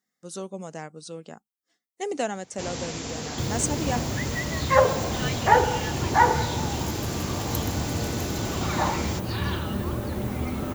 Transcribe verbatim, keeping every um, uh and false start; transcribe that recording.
بزرگ و مادر بزرگم. نمیدانم اطلاع داری یا نه. مذهب یهودی.